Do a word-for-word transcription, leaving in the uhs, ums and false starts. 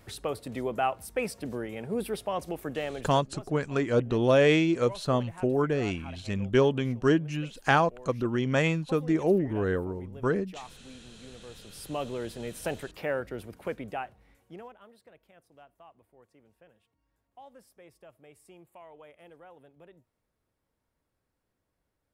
supposed to do about space debris and who's responsible for damage. Consequently, a delay of some four days in building bridges out of the remains of the old railroad bridge. Universe of smugglers and eccentric characters with quippy di- You know what? I'm just going to cancel that thought before it's even finished. All this space stuff may seem far away and irrelevant, but it